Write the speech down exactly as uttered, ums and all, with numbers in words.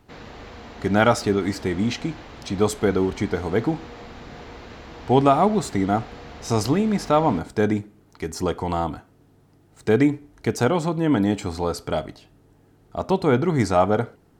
Keď narastie do istej výšky, či dospeje do určitého veku? Podľa Augustína sa zlými stávame vtedy, keď zle konáme. Vtedy, keď sa rozhodneme niečo zlé spraviť. A toto je druhý záver,